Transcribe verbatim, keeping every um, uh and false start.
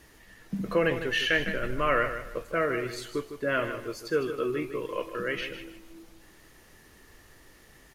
According to Schenker and Mara, authorities swooped down on the still illegal operation.